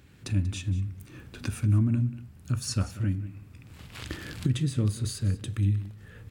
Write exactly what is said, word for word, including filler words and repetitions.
attention to the phenomenon of suffering, which is also said to be